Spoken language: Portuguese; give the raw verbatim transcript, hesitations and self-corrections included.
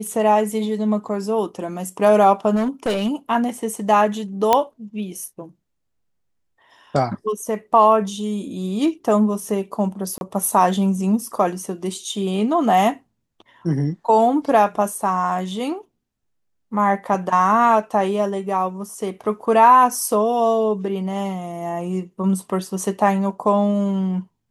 será exigido uma coisa ou outra, mas para a Europa não tem a necessidade do visto. Tá. Você pode ir, então você compra a sua passagenzinha, escolhe seu destino, né? Uhum. Compra a passagem, marca a data, aí é legal você procurar sobre, né? Aí vamos supor, se você tá indo com